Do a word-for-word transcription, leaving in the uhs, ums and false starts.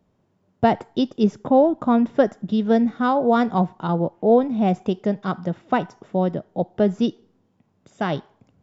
but it is cold comfort given how one of our own has taken up the fight for the opposite side